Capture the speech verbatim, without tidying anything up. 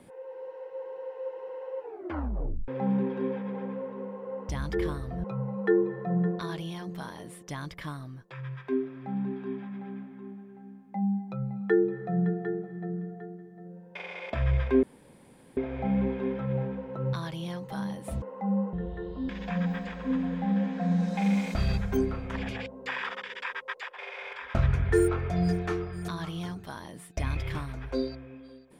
dot com. audio buzz dot com. Audio Buzz. audio buzz dot com.